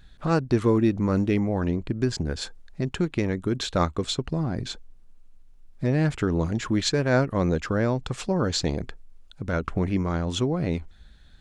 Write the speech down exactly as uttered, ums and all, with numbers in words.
Pod devoted Monday morning to business and took in a good stock of supplies. And after lunch we set out on the trail to Florissant, about twenty miles away.